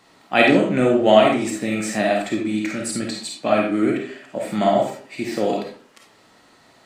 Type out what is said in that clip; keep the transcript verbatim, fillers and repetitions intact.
I don't know why these things have to be transmitted by word of mouth, he thought.